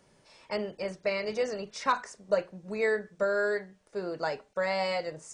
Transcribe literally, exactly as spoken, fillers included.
and his bandages, and he chucks like weird bird food like bread and